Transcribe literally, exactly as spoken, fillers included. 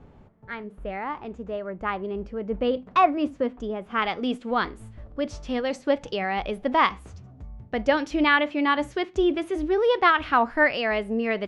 I'm Sarah, and today we're diving into a debate every Swiftie has had at least once. Which Taylor Swift era is the best? But don't tune out if you're not a Swiftie. This is really about how her eras mirror the